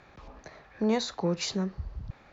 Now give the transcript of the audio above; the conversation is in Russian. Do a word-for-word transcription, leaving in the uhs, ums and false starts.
мне скучно